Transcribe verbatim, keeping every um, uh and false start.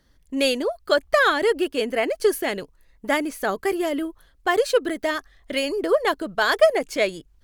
నేను కొత్త ఆరోగ్య కేంద్రాన్ని చూశాను, దాని సౌకర్యాలు, పరిశుభ్రత రెండూ నాకు బాగా నచ్చాయి.